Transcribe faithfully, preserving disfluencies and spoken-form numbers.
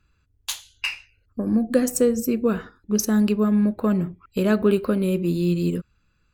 Omugga Ssezzibwa gusangibwa mu Mukono era guliko n'ebiyiriro.